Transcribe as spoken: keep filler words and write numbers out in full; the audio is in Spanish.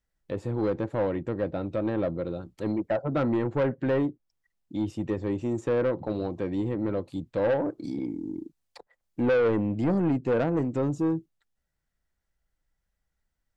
ese juguete favorito que tanto anhelas, ¿verdad? En mi caso también fue el Play y si te soy sincero, como te dije, me lo quitó y lo vendió literal, entonces